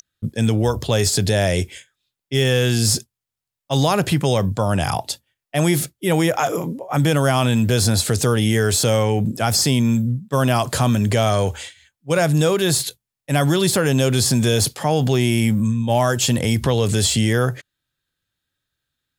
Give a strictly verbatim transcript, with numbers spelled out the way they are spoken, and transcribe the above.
in the workplace today is a lot of people are burnout. And we've, you know, we, I, I've been around in business for thirty years, so I've seen burnout come and go. What I've noticed, and I really started noticing this probably March and April of this year,